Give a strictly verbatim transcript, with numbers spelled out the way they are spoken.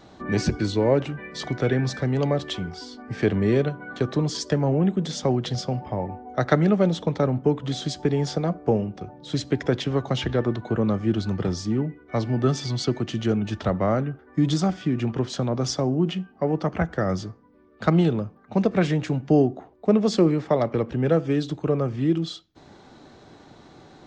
Nesse episódio, escutaremos Camila Martins, enfermeira que atua no Sistema Único de Saúde em São Paulo. A Camila vai nos contar um pouco de sua experiência na ponta, sua expectativa com a chegada do coronavírus no Brasil, as mudanças no seu cotidiano de trabalho e o desafio de um profissional da saúde ao voltar para casa. Camila, conta pra gente um pouco, quando você ouviu falar pela primeira vez do coronavírus?